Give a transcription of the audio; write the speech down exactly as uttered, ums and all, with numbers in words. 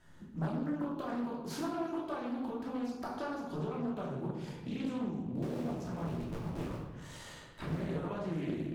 맞는 것도 아니고 싫어하는 것도 아니고 그렇다고 해서 딱 잘라서 거절하는 것도 아니고 이게 좀 모호한 상황이기도 하고요. 당연히 여러 가지